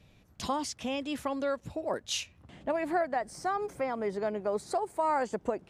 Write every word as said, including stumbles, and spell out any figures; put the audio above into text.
toss candy from their porch. Now we've heard that some families are going to go so far as to put